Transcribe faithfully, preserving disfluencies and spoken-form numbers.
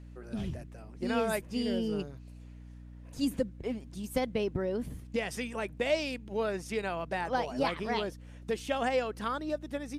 really like that though. You he know, like the, a, he's the. You said Babe Ruth. Yeah, see, like Babe was, you know, a bad like, boy. Yeah, like he right. was the Shohei Ohtani of the Tennessee